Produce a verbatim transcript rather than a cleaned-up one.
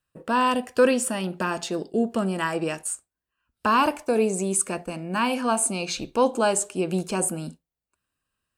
Pár, ktorý sa im páčil úplne najviac. Pár, ktorý získa ten najhlasnejší potlesk, je víťazný.